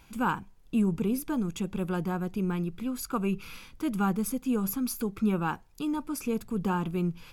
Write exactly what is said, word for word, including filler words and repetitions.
dva. I u Brisbaneu će prevladavati manji pljuskovi te dvadeset osam stupnjeva. I na posljetku Darwin,